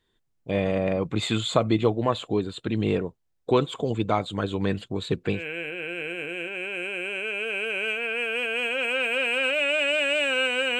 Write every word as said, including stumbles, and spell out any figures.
É, eu preciso saber de algumas coisas. Primeiro, quantos convidados mais ou menos que você pensa?